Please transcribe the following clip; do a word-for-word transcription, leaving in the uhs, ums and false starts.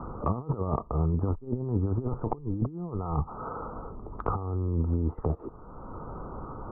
あなたは女性でね、女性がそこにいるような感じしかし